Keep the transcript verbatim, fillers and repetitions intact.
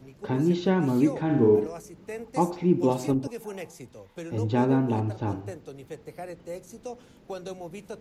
Kanisha Marie Kando, Oxley Blossom, en Jalan Lam Sam.